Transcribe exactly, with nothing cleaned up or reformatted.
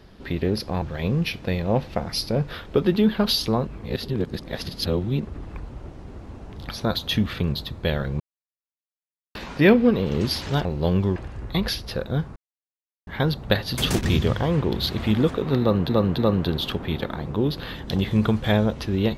Torpedoes are range, they are faster, but they do have slightly to deliver this, so we so that's two things to bear in mind. The other one is that longer Exeter has better torpedo angles. If you look at the London, London London's torpedo angles and you can compare that to the